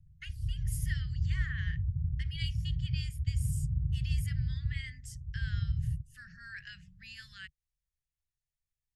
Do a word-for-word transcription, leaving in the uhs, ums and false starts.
I think so, yeah. I mean, I think it is this, it is a moment of, for her, of realizing